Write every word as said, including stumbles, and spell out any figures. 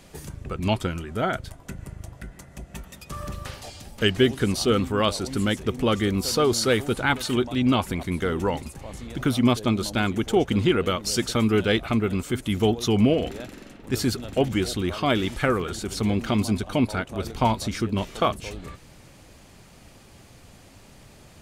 But not only that. A big concern for us is to make the plug-in so safe that absolutely nothing can go wrong. Because you must understand, we're talking here about six hundred, eight hundred fifty volts or more. This is obviously highly perilous if someone comes into contact with parts he should not touch.